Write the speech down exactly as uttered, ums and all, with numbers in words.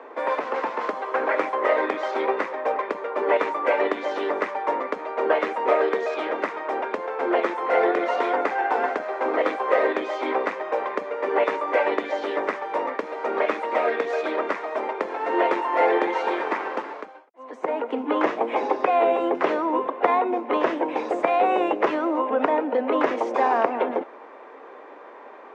Say you remember me this time.